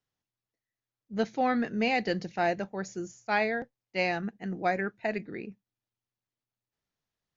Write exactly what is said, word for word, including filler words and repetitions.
The form may identify the horse's sire, dam, and wider pedigree.